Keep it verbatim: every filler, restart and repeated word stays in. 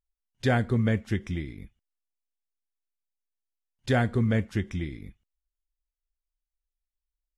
Diametrically. Diametrically.